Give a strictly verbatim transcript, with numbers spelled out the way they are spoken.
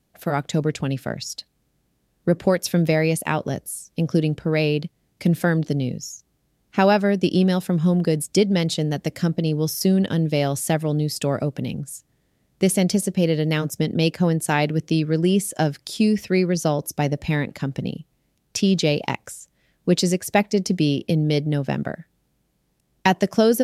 for October twenty-first. Reports from various outlets, including Parade, confirmed the news. However, the email from HomeGoods did mention that the company will soon unveil several new store openings. This anticipated announcement may coincide with the release of Q three results by the parent company, T J X, which is expected to be in mid-November. At the close